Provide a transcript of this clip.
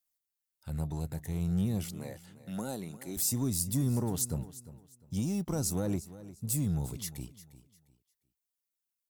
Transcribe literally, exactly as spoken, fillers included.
Она была такая нежная, маленькая, всего с дюйм ростом. Ее и прозвали Дюймовочкой.